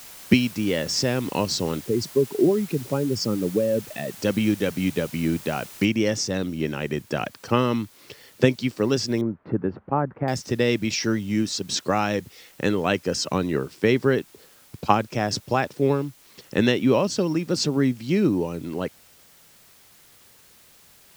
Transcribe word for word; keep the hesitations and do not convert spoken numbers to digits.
B D S M, also on Facebook, or you can find us on the web at w w w dot b d s m united dot com. Thank you for listening to this podcast today. Be sure you subscribe and like us on your favorite podcast platform, and that you also leave us a review on like